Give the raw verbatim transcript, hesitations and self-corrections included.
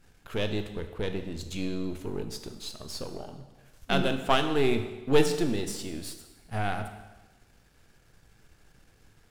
credit where credit is due, for instance, and so on. And then finally, wisdom is used. Uh,